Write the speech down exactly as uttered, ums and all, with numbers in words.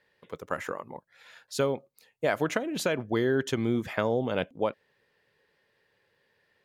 put the pressure on more. So yeah, if we're trying to decide where to move Helm and at what